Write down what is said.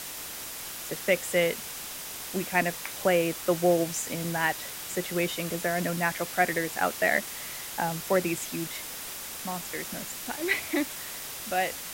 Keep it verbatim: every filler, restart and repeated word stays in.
to fix it. We kind of play the wolves in that situation because there are no natural predators out there um, for these huge monsters most of the time. But